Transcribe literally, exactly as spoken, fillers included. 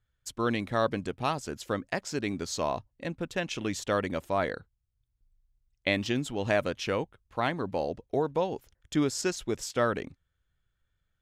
spurning carbon deposits from exiting the saw and potentially starting a fire. Engines will have a choke, primer bulb, or both to assist with starting.